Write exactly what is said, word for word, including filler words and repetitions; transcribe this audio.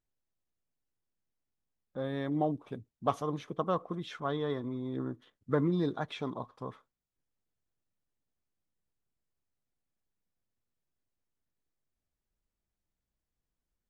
آه، ممكن، بس انا مش متابع كل شويه يعني، بميل للاكشن اكتر.